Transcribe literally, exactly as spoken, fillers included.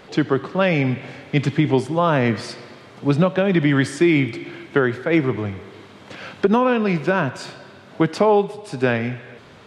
to proclaim into people's lives was not going to be received very favorably. But not only that, we're told today